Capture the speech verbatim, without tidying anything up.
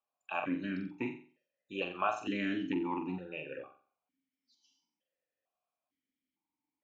arrogante y el más leal del Orden Negro.